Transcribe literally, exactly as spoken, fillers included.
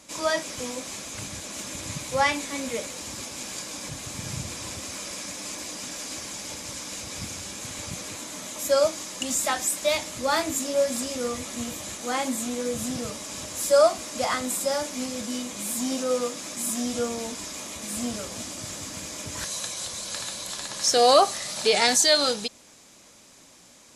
equals to one hundred. So we subtract one hundred with one hundred. So the answer will be zero zero zero. So the answer will be